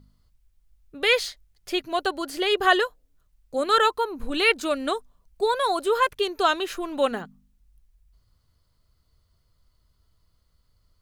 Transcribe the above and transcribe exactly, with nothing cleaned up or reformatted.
বেশ, ঠিকমতো বুঝলেই ভালো। কোনওরকম ভুলের জন্য কোনও অজুহাত কিন্তু আমি শুনবো না।